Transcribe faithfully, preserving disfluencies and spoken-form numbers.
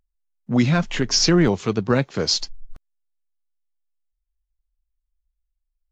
We have Trix cereal for the breakfast.